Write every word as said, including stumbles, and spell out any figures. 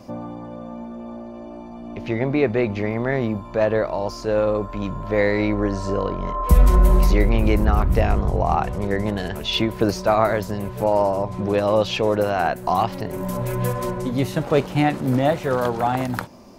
If you're gonna be a big dreamer, you better also be very resilient, because you're gonna get knocked down a lot and you're gonna shoot for the stars and fall well short of that often. You simply can't measure Orion